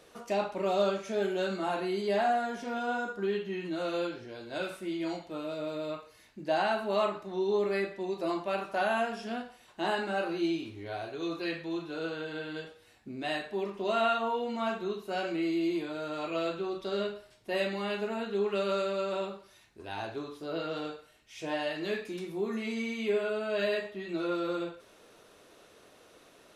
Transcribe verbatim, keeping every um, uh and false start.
Qu'approche le mariage, plus d'une jeune fille ont peur d'avoir pour époux en partage un mari jaloux des boudeux. Mais pour toi, ô ma douce amie, redoute tes moindres douleurs. La douce chaîne qui vous lie est une